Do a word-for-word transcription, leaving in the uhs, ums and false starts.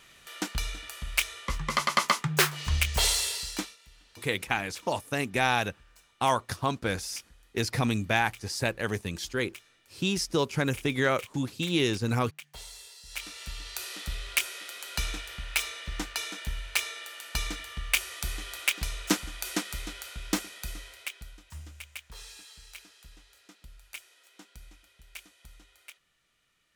Okay, guys. Oh, thank God our compass is coming back to set everything straight. He's still trying to figure out who he is and how.